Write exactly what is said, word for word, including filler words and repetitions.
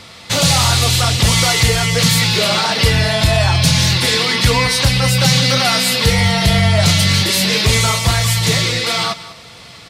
Оно закутает дым сигарет. Ты уйдешь, как настанет рассвет. Если мы на постели,